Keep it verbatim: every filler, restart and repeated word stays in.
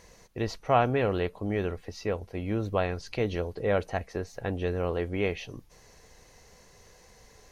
It is primarily a commuter facility used by unscheduled air taxis and general aviation.